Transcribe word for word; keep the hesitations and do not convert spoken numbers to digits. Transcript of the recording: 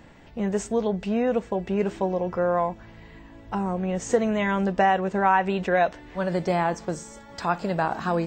You know, this little beautiful, beautiful little girl, um, you know, sitting there on the bed with her I V drip. One of the dads was talking about how he